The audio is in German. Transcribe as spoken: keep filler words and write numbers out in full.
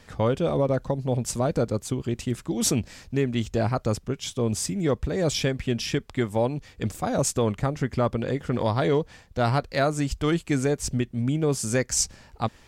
heute, aber da kommt noch ein zweiter dazu, Retief Goosen, nämlich der hat das Bridgestone Senior Players Championship gewonnen im Firestone Country Club in Akron, Ohio. Da hat er sich durchgesetzt mit minus sechs. Ab